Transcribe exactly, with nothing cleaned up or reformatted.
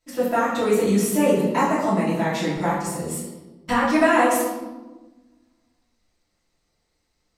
the factories that use safe and ethical manufacturing practices. Pack your bags.